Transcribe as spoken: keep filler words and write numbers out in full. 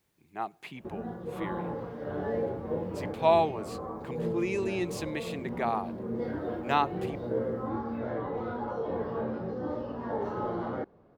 not people fearing. See, Paul was completely in submission to God, not people.